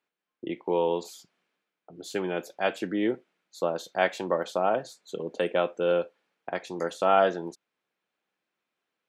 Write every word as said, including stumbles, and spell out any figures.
equals, I'm assuming that's attribute slash action bar size. So we'll take out the action bar size and